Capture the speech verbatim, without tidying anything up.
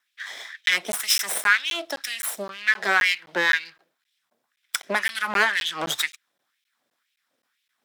A jak jesteście sami, to to jest mega jakby, mega normalne, że możecie